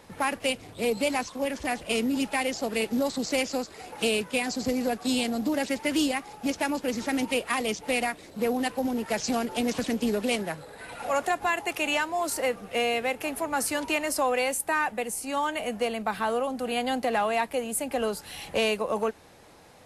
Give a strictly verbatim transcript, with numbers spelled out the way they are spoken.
parte eh, de las fuerzas eh, militares sobre los sucesos eh, que han sucedido aquí en Honduras este día, y estamos precisamente a la espera de una comunicación en este sentido. Glenda. Por otra parte, queríamos eh, eh, ver qué información tiene sobre esta versión del embajador hondureño ante la O E A, que dicen que los eh,